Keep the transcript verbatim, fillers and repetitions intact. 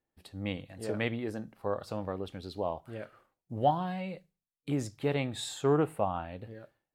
to me, and yeah. so maybe isn't for some of our listeners as well. Yeah. Why is getting certified yeah.